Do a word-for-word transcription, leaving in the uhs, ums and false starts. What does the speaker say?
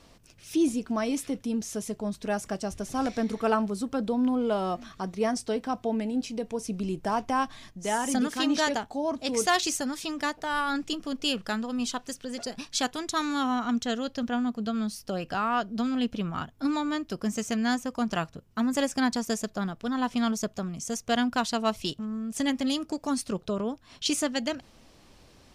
Fizic mai este timp să se construiască această sală? Pentru că l-am văzut pe domnul Adrian Stoica pomenind și de posibilitatea de a ridica să nu fim niște gata. corturi. Exact, și să nu fim gata în timp util, ca în două mii șaptesprezece. Și atunci am, am cerut împreună cu domnul Stoica, domnului primar, în momentul când se semnează contractul, am înțeles că în această săptămână, până la finalul săptămânii, să sperăm că așa va fi, să ne întâlnim cu constructorul și să vedem